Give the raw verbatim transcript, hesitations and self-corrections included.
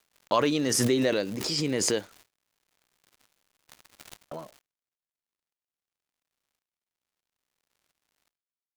Arı iğnesi değil herhalde. Dikiş iğnesi. Tamam.